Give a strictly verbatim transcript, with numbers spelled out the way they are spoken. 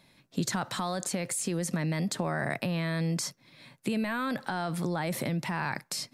He taught politics. He was my mentor. And the amount of life impact